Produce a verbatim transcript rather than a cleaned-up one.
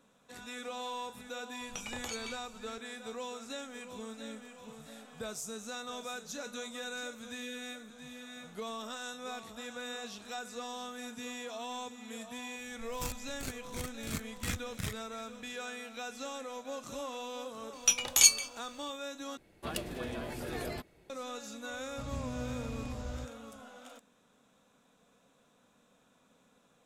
دیر افتادید زیر لب دارید روزه میخونیم، دست زن و بچه تو گرفتیم، گاهن وقتی بهش غذا میدی آب میدی روزه میخونی، میگی دخترم بیا این غذا رو بخور، اما بدون راز نمون.